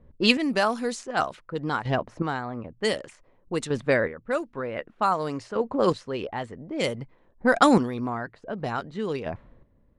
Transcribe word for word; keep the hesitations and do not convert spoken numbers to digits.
Even Belle herself could not help smiling at this, which was very appropriate, following so closely as it did her own remarks about Julia.